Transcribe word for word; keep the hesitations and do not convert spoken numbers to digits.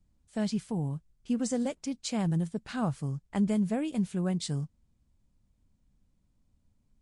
thirty-four, he was elected chairman of the powerful and then very influential